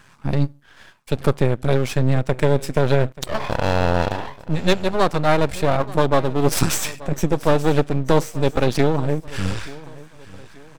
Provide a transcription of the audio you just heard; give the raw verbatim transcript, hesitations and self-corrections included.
hej, všetko tie prerušenia a také veci, takže ne, nebola to najlepšia voľba do budúcnosti, tak si to povedzme, že ten dosť neprežil, hej.